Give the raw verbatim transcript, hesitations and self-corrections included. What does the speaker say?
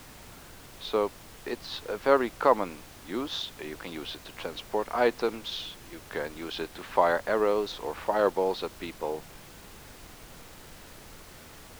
So it's a very common use. You can use it to transport items, you can use it to fire arrows or fireballs at people.